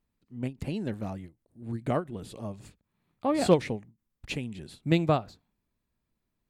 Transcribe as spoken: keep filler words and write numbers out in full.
maintain their value regardless of oh, yeah. social changes. Ming Boss.